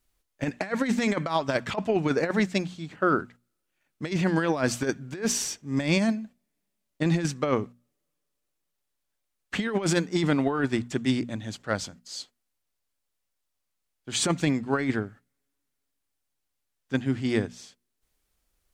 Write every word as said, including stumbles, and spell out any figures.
And everything about that, coupled with everything he heard, made him realize that this man in his boat, Peter wasn't even worthy to be in his presence. There's something greater than who he is.